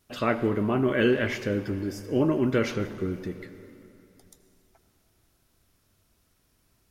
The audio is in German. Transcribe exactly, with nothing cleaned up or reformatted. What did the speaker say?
Der Eintrag wurde manuell erstellt und ist ohne Unterschrift gültig.